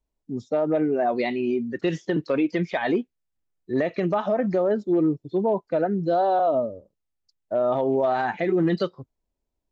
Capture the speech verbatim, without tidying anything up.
مستقبل، او يعني بترسم طريق تمشي عليه. لكن بقى حوار الجواز والخطوبه والكلام ده، آه، هو حلو ان انت